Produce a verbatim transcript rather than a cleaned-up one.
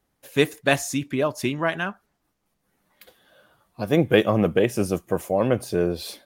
fifth best C P L team right now? I think on the basis of performances,